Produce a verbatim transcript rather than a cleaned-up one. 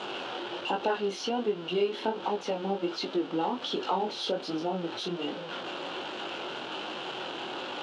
Apparition d'une vieille femme entièrement vêtue de blanc qui entre soi-disant le tunnel.